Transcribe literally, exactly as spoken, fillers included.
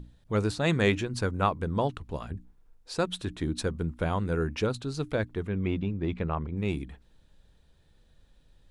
Where the same agents have not been multiplied, substitutes have been found that are just as effective in meeting the economic need.